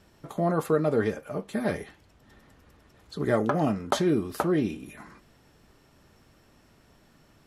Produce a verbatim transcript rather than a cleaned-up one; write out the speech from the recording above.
a corner for another hit. Okay. So we got one, two, three.